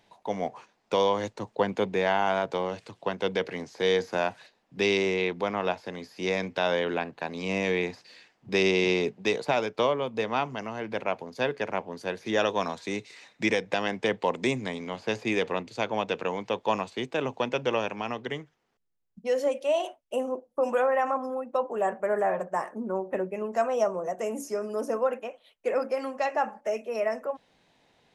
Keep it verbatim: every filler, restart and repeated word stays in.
como todos estos cuentos de hadas, todos estos cuentos de princesa, de, bueno, la Cenicienta, de Blancanieves, de, de, o sea, de todos los demás, menos el de Rapunzel, que Rapunzel sí ya lo conocí directamente por Disney. No sé si de pronto, o sea, como te pregunto, ¿conociste los cuentos de los hermanos Grimm? Yo sé que es, fue un programa muy popular, pero la verdad, no, creo que nunca me llamó la atención, no sé por qué, creo que nunca capté que eran como